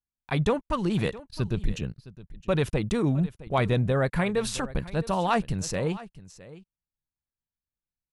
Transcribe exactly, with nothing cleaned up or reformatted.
I don't believe it, said the pigeon. But if they do, why then they're a kind of serpent, that's all I can say.